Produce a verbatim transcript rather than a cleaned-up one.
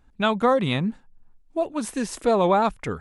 Now, Guardian, what was this fellow after?